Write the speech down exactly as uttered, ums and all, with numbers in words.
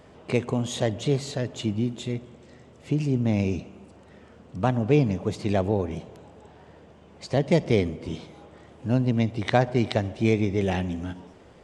che con saggezza ci dice: figli miei, vanno bene questi lavori, state attenti, non dimenticate i cantieri dell'anima.